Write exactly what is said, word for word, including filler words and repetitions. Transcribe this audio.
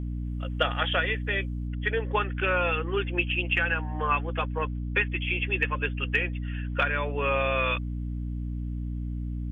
Da, așa este. Ținem cont că în ultimii cinci ani am avut aproape peste cinci mii de fapt de studenți care au uh,